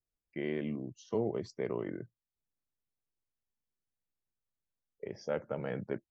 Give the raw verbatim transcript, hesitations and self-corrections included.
que él usó esteroides. Exactamente.